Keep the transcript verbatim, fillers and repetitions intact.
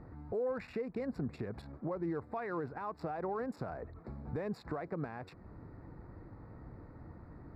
Or shake in some chips, whether your fire is outside or inside. Then strike a match